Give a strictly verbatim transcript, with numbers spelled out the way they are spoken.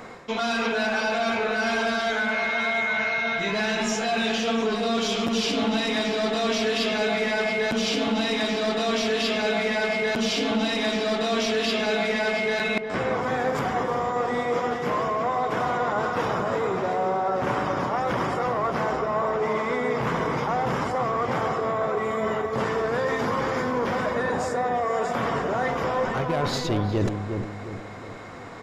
دیدن سرشو گذاشت رو شونه داداشش قویت شونه داداشش قویت شونه داداشش قویت اگر سید